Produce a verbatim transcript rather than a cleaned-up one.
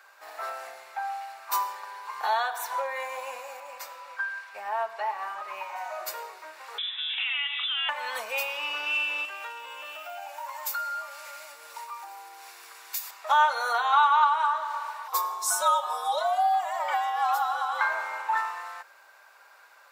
of spring about it. And here, alive somewhere.